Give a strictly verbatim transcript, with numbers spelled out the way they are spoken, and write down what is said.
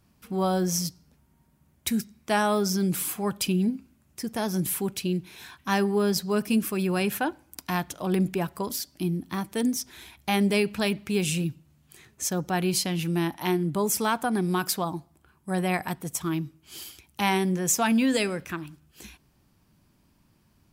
was two thousand fourteen. two thousand fourteen, I was working for UEFA at Olympiacos in Athens, and they played P S G. So Paris Saint-Germain, and both Zlatan and Maxwell were there at the time. And uh, so I knew they were coming.